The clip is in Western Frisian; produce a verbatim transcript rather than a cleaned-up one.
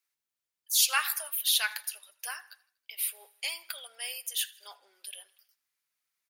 It slachtoffer sakke troch it dak en foel inkelde meters nei ûnderen.